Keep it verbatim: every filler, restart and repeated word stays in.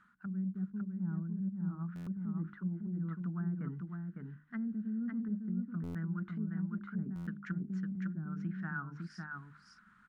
A red dappled cow and her calf were tethered to a wheel of the wagon, and at a little distance from them were two crates of draughts of drowsy fowls.